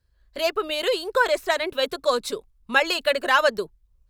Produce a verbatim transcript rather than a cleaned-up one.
రేపు మీరు ఇంకో రెస్టారెంట్ వెతుక్కోవచ్చు, మళ్ళీ ఇక్కడికి రావద్దు.